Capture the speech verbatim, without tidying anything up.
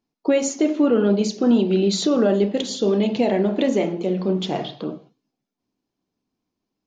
Queste furono disponibili solo alle persone che erano presenti al concerto.